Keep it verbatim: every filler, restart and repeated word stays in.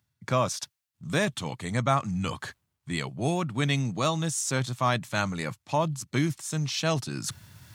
Cost. They're talking about Nook, the award-winning wellness-certified family of pods, booths, and shelters